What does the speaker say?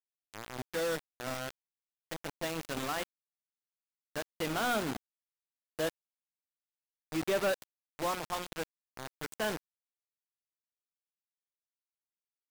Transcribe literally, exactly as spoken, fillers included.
I'm sure uh, different things in life that demand that you give it one hundred percent.